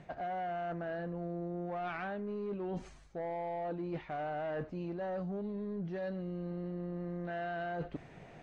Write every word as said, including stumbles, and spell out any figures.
آمنوا وعملوا الصالحات لهم جنات